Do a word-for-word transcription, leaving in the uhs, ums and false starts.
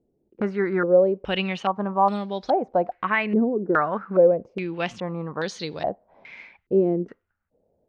because you're you're really putting yourself in a vulnerable place. Like, I know a girl who I went to Western University with, and